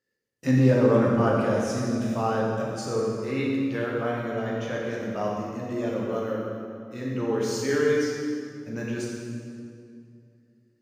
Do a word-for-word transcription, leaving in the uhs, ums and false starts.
Indiana Runner Podcast, Season five, Episode eight. Derek Vining and I check in about the Indiana Runner Indoor Series, and then just